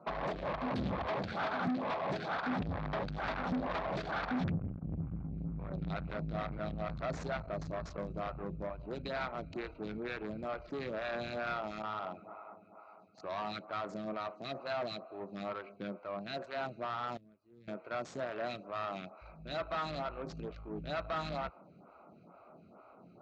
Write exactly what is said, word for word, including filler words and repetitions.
Kasya só soldado pode guerra que primeiro não te erra. Só a casão na favela, por vários pentão reserva. Onde entra se leva, é bala nos três escuros, é bala.